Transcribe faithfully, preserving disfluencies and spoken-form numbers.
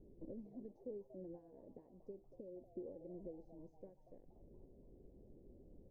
really have a choice in the matter. That dictates the organizational structure.